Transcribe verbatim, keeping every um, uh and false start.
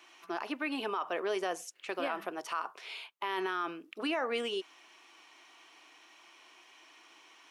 I keep bringing him up, but it really does trickle yeah. down from the top. And um, we are really